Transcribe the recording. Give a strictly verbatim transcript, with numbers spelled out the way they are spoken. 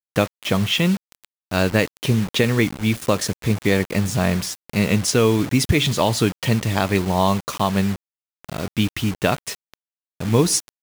duct junction uh, that can generate reflux of pancreatic enzymes. And, and so these patients also tend to have a long common uh, B P duct. Most